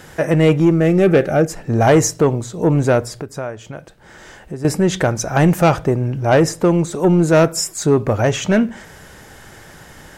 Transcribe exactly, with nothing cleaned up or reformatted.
Energiemenge wird als Leistungsumsatz bezeichnet. Es ist nicht ganz einfach, den Leistungsumsatz zu berechnen.